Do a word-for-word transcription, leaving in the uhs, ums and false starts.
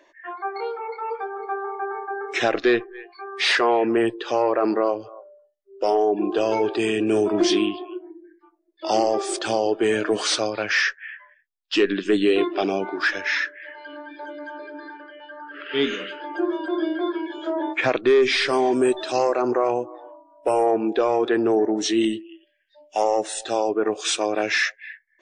کرده شام تارم را بامداد نوروزی، آفتاب رخسارش جلوه بناگوشش. کرده شام تارم را بامداد نوروزی، آفتاب رخسارش